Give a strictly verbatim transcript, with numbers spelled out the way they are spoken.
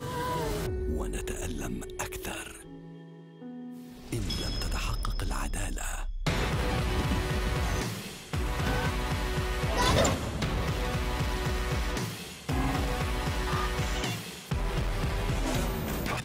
ونتألم أكثر إن لم تتحقق العدالة.